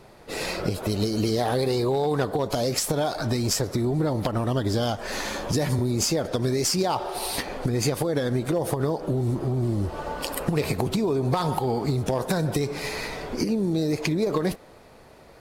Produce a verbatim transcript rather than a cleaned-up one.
Este, le, le agregó una cuota extra de incertidumbre a un panorama que ya, ya es muy incierto. Me decía, me decía fuera del micrófono un, un, un ejecutivo de un banco importante, él me describía con esto